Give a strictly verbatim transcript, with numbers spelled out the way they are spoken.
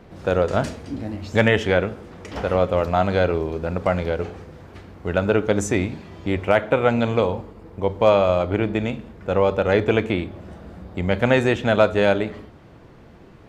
తర్వాత గణేష్ గారు, తర్వాత వాళ్ళ నాన్నగారు దండపాణి గారు, వీళ్ళందరూ కలిసి ఈ ట్రాక్టర్ రంగంలో గొప్ప అభివృద్ధిని, తర్వాత రైతులకి ఈ మెకనైజేషన్ ఎలా చేయాలి,